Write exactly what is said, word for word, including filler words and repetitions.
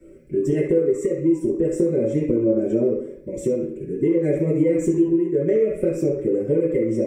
Le directeur des services aux personnes âgées et pas majeurs mentionne que le déménagement d'hier s'est déroulé de meilleure façon que la relocalisation.